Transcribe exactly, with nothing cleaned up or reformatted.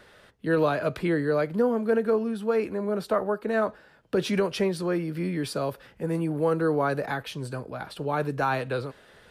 You're like up here, you're like, no, I'm going to go lose weight and I'm going to start working out. But you don't change the way you view yourself. And then you wonder why the actions don't last, why the diet doesn't.